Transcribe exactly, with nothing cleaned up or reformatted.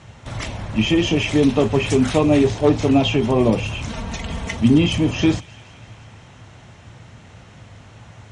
Dzisiejsze święto poświęcone jest Ojcom naszej wolności. Winniśmy wszyscy